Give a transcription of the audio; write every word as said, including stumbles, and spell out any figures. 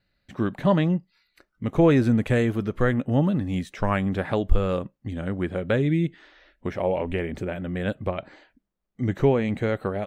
group coming. McCoy is in the cave with the pregnant woman, and he's trying to help her, you know, with her baby, which I'll, I'll get into that in a minute, but McCoy and Kirk are out